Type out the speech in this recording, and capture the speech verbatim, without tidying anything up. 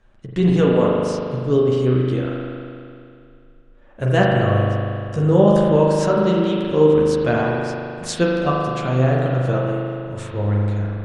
It'd been here once, and will be here again. And that night, the North Fork suddenly leaped over its banks and swept up the triangular valley of Roaring Camp.